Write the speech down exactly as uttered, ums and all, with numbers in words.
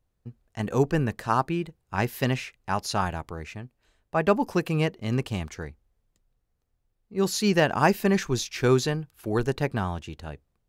and open the copied iFinish outside operation by double-clicking it in the CAM tree. You'll see that iFinish was chosen for the technology type.